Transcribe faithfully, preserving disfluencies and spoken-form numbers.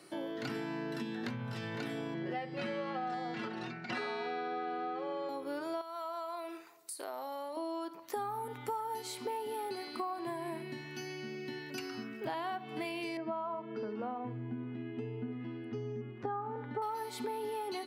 Let me walk all alone. So don't push me in a corner. Let me walk alone. Don't push me in a